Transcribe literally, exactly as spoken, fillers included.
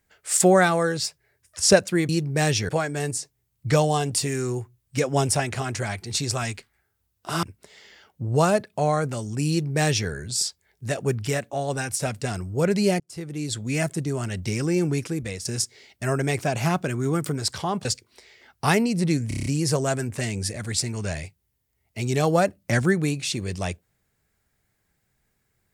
Four hours, set three, need measure appointments, go on to get one signed contract. And she's like, um, what are the lead measures that would get all that stuff done? What are the activities we have to do on a daily and weekly basis in order to make that happen? And we went from this compass, I need to do these eleven things every single day. And you know what? Every week she would like